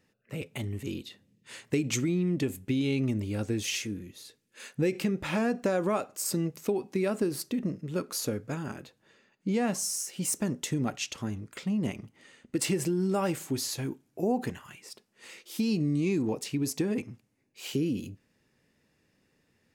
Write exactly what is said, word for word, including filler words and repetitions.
They envied. They dreamed of being in the other's shoes. They compared their ruts and thought the others didn't look so bad. Yes, he spent too much time cleaning, but his life was so organized. He knew what he was doing. He